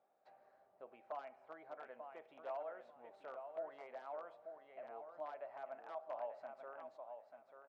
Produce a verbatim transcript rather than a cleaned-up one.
He'll be fined three hundred fifty dollars, will serve forty-eight hours, and will apply to have an alcohol sensor